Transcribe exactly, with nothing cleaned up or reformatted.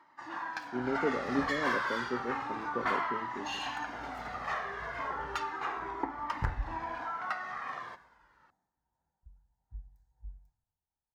He noted that at least one of the offences was committed by train stations.